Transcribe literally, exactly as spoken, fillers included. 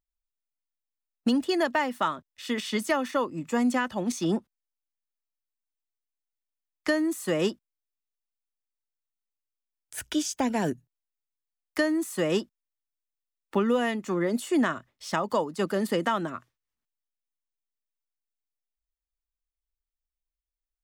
明天的拜访是石教授与专家同行。跟随，付き従う。跟随，不论主人去哪，小狗就跟随到哪。